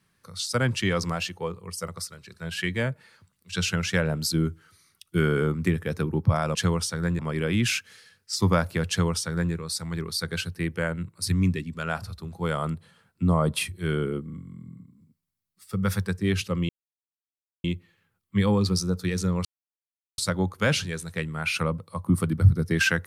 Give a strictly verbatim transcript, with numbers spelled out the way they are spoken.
a szerencséje, az másik országnak a szerencsétlensége, és ez sajnos jellemző Dél-Kelet-Európa állam, Csehország, Lengyelmaira is. Szlovákia, Csehország, Lengyelország, Magyarország esetében azért mindegyikben láthatunk olyan nagy ö, befektetést, ami, ami ahhoz vezetett, hogy ezen országok versenyeznek egymással a, a külföldi befektetések